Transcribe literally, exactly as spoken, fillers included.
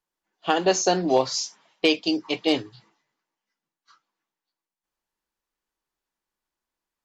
Henderson was taking it in.